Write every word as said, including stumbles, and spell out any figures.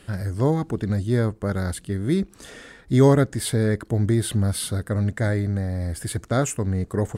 εδώ από την Αγία Παρασκευή. Η ώρα της εκπομπής μας κανονικά είναι στις επτά στο μικρόφωνο